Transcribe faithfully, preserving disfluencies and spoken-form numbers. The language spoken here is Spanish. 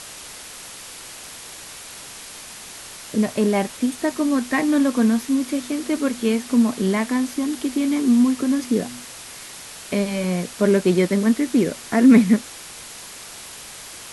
Bueno, el artista como tal no lo conoce mucha gente porque es como la canción que tiene muy conocida, eh, por lo que yo tengo entendido, al menos.